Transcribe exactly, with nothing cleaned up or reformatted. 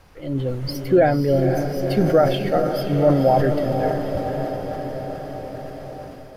Engines, two ambulances, two brush trucks, and one water tender.